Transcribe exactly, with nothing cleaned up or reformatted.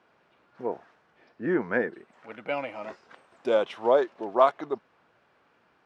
Well, you maybe. With the bounty hunter. That's right. We're rocking the